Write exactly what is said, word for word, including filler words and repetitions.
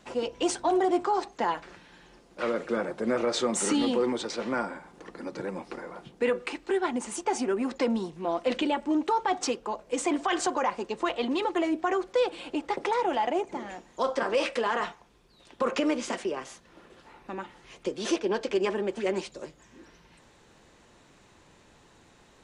Que es hombre de costa. A ver, Clara, tenés razón, pero sí. No podemos hacer nada, porque no tenemos pruebas. ¿Pero qué pruebas necesita si lo vio usted mismo? El que le apuntó a Pacheco es el falso Coraje, que fue el mismo que le disparó a usted. Está claro, Larreta. ¿Otra vez, Clara? ¿Por qué me desafías? Mamá. Te dije que no te quería ver metida en esto, ¿eh?